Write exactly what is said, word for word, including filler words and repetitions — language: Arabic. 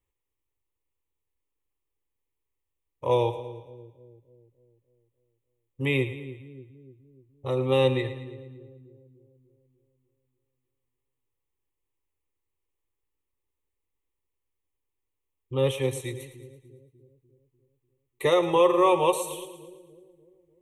اه. مين؟ ألمانيا. ماشي يا سيدي. كم مرة مصر